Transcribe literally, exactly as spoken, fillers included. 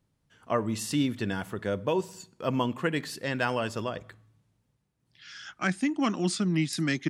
are received in Africa, both among critics and allies alike? I think one also needs to make a